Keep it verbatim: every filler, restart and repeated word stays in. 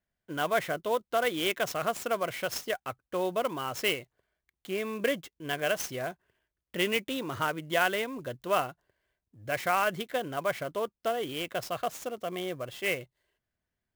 नवशतोत्तरएकसहस्रवर्षस्य October मासे Cambridge नगरस्य ट्रिनिटीमहाविद्यालयं गत्वा दशाधिकनवशतोत्तरएकसहस्रतमे वर्षे